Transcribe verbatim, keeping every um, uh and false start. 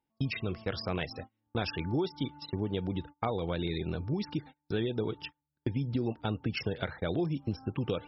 в личном Херсонесе. Нашей гостьей сегодня будет Алла Валерьевна Буйских, заведующая відділом античної археології Інституту археології